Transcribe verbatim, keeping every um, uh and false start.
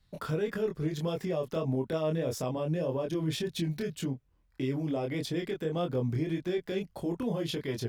હું ખરેખર ફ્રિજમાંથી આવતા મોટા અને અસામાન્ય અવાજો વિશે ચિંતિત છું. એવું લાગે છે કે તેમાં ગંભીર રીતે કંઈક ખોટું હોઈ શકે છે.